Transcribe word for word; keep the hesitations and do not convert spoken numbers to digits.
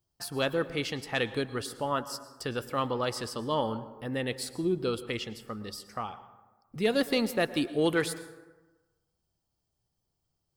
whether patients had a good response to the thrombolysis alone and then exclude those patients from this trial. The other things that the older